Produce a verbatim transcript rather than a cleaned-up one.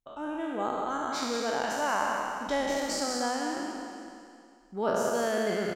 Oh, no, what? Should we go outside? Don't feel so alone. What's the